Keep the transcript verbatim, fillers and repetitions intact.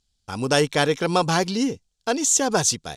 सामुदायिक कार्यक्रममा भाग लिएँ अनि स्याबासी पाएँ।